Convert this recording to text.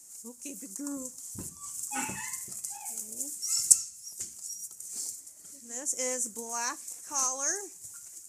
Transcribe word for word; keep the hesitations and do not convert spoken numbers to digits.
Okay, big girl. Okay. This is black collar.